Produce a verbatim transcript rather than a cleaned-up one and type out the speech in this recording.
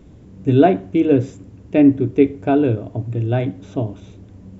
the light pillars tend to take colour of the light source